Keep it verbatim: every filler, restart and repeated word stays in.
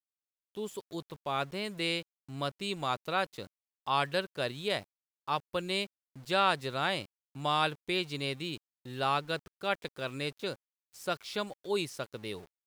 तुस उत्पादें दे मती मात्तरा च ऑर्डर करियै अपने ज्हाज राहें माल भेजने दी लागत घट्ट करने च सक्षम होई सकदे ओ।